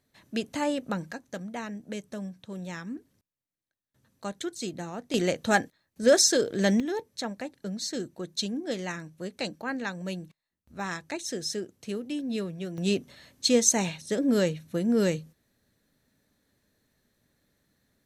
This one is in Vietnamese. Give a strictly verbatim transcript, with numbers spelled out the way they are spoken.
bị thay bằng các tấm đan bê tông thô nhám. Có chút gì đó tỷ lệ thuận giữa sự lấn lướt trong cách ứng xử của chính người làng với cảnh quan làng mình và cách xử sự thiếu đi nhiều nhường nhịn, chia sẻ giữa người với người.